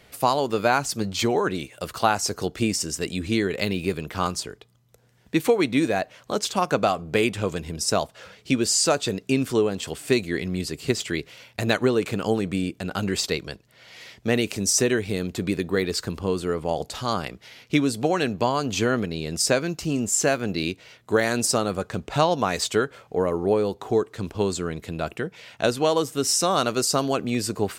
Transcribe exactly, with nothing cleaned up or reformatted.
follow the vast majority of classical pieces that you hear at any given concert. Before we do that, let's talk about Beethoven himself. He was such an influential figure in music history, and that really can only be an understatement. Many consider him to be the greatest composer of all time. He was born in Bonn, Germany in seventeen seventy, grandson of a Kapellmeister, or a royal court composer and conductor, as well as the son of a somewhat musical